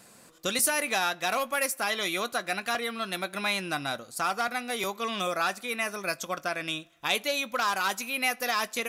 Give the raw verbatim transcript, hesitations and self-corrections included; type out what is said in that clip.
తొలిసారిగా గర్వపడే స్థాయిలో యువత ఘనకార్యంలో నిమగ్నమైందన్నారు. సాధారణంగా యువకులను రాజకీయ నేతలు రెచ్చగొడతారని, అయితే ఇప్పుడు ఆ రాజకీయ నేతలే ఆశ్చర్య